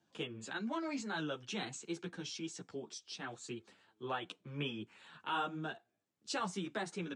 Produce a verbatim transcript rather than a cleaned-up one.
And one reason I love Jess is because she supports Chelsea like me. Um, Chelsea, best team in the